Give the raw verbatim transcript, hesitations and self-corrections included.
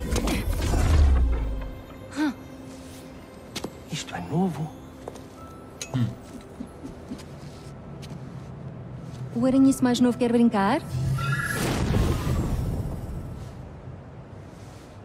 Isto é novo. Hum. O aranhiço mais novo quer brincar?